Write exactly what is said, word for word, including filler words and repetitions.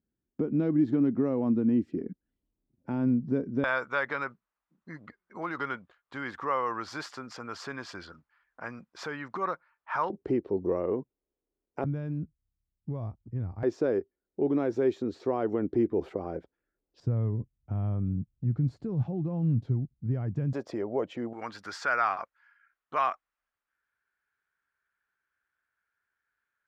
but nobody's going to grow underneath you. And they're, they're, they're going to, all you're going to do is grow a resistance and a cynicism. And so you've got to help people grow. And then, well, you know, I say organizations thrive when people thrive. So um, you can still hold on to the identity of what you wanted to set up, but